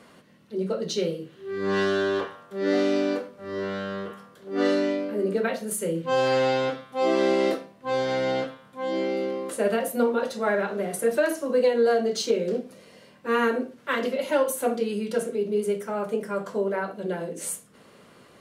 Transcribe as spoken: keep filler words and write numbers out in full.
and you've got the G. And then you go back to the C. So that's not much to worry about there. So first of all, we're going to learn the tune. Um, and if it helps somebody who doesn't read music, I think I'll call out the notes.